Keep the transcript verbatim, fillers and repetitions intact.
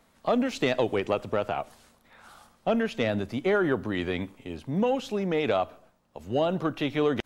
Understand, oh wait, let the breath out. Understand that the air you're breathing is mostly made up of one particular gas.